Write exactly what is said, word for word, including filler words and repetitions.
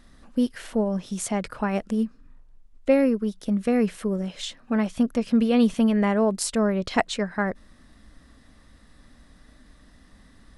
"Weak fool," he said quietly. "Very weak and very foolish, when I think there can be anything in that old story to touch your heart."